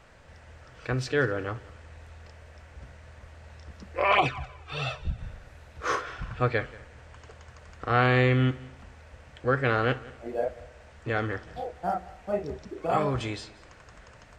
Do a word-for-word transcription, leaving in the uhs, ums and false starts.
Kind of scared right now. Okay. I'm working on it. Are you there? Yeah, I'm here. Oh, jeez.